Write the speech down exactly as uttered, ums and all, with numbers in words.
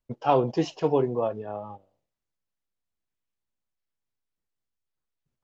다 은퇴시켜버린 거 아니야.